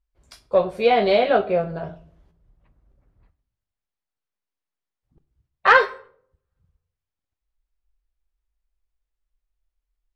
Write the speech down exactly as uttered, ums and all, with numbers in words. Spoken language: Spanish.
¿Confía en él o qué onda? ¡Ah!